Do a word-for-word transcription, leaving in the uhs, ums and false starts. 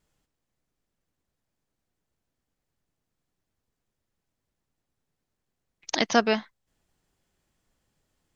E tabii.